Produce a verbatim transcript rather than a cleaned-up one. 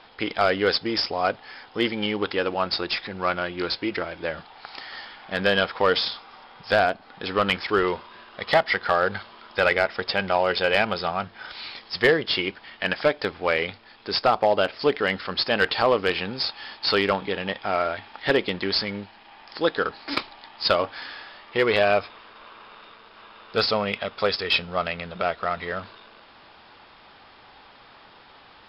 P uh, U S B slot, leaving you with the other one so that you can run a U S B drive there. And then of course that is running through a capture card that I got for ten dollars at Amazon. It's very cheap and effective way to stop all that flickering from standard televisions, so you don't get a uh, headache-inducing flicker. So here we have the Sony uh, PlayStation running in the background here.